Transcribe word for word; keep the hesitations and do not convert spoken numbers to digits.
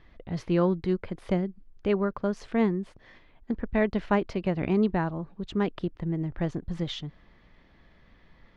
As the old Duke had said, they were close friends, and prepared to fight together any battle which might keep them in their present position.